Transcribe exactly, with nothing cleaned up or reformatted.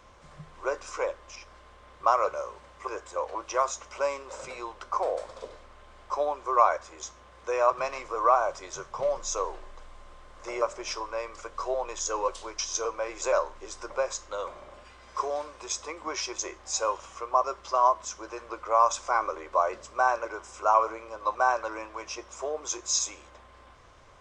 Red French, Marano, Plata, or just plain field corn. Corn varieties. There are many varieties of corn sold. The official name for corn is Zo, of which Zo Mazel is the best known. Corn distinguishes itself from other plants within the grass family by its manner of flowering and the manner in which it forms its seed.